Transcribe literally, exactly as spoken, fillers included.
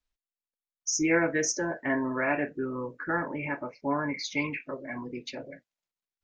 Sierra Vista and Radeboud currently have a foreign exchange program with each other.